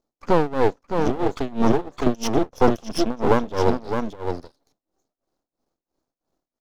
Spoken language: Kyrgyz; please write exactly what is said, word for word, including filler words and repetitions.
жол кыймылы кыймылы коркунучунан улам жабылды улам жабылды